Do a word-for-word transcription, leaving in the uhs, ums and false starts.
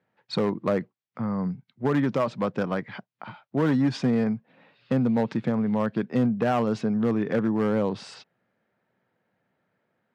So, like, um, what are your thoughts about that? Like, what are you seeing in the multifamily market in Dallas and really everywhere else?